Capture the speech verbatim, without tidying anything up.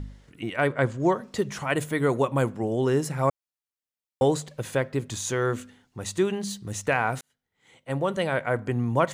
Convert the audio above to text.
I, I've worked to try to figure out what my role is, how I'm most effective to serve my students, my staff. And one thing I, I've been much